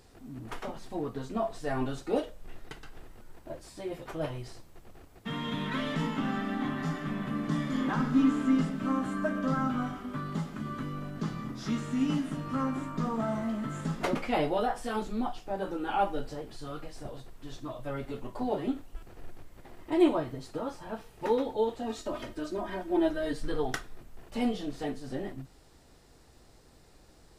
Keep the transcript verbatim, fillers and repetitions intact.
Fast forward does not sound as good. Let's see if it plays. Now he sees past the glamour, she sees past the lights. Okay, well that sounds much better than the other tape, so I guess that was just not a very good recording. Anyway, this does have full auto stop. It does not have one of those little tension sensors in it.